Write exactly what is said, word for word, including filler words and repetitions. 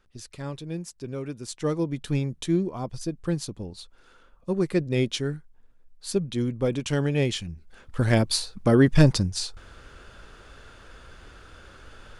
His countenance denoted the struggle between two opposite principles, a wicked nature, subdued by determination, perhaps by repentance.